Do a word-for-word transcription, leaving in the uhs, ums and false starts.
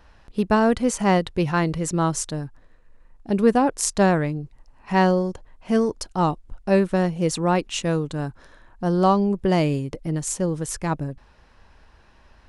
He bowed his head behind his master, and without stirring, held, hilt up, over his right shoulder, a long blade in a silver scabbard.